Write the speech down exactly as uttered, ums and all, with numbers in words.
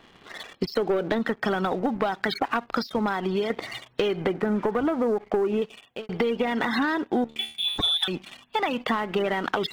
isagoo dhanka kalena ugu baaqay shacabka Soomaaliyeed ee degan gobolada waqooyi ee deegaan ahaan uu inay taageeraan